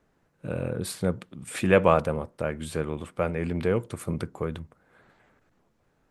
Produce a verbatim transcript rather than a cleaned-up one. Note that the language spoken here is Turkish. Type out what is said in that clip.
Ee, üstüne file badem hatta güzel olur. Ben elimde yoktu, fındık koydum.